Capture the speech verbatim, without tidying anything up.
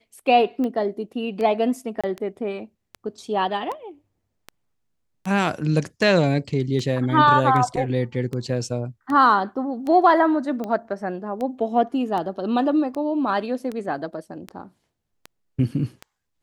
Skate निकलती थी, dragons निकलते थे। कुछ याद आ रहा है? हाँ लगता है खेलिए शायद मैं, हाँ हाँ ड्रैगन्स के वो रिलेटेड कुछ ऐसा। हाँ तो वो वो वाला मुझे बहुत पसंद था, वो बहुत ही ज्यादा पसंद, मतलब मेरे को वो मारियो से भी ज्यादा पसंद था।